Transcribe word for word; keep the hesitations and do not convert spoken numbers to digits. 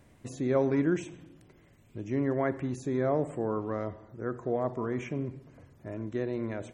C L leaders, the Junior Y P C L for uh, their cooperation and getting uh,